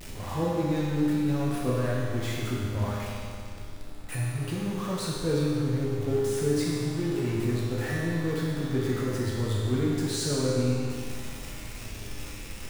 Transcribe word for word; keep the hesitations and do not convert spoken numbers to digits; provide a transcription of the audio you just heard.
holding and looking out for that which he could buy. And the King of House of Peasant, who had bought thirteen hundred acres but having got into difficulties was willing to sell again,